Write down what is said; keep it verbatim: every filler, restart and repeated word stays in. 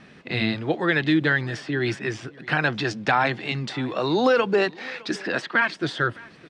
And what we're going to do during this series is kind of just dive into a little bit, just scratch the surface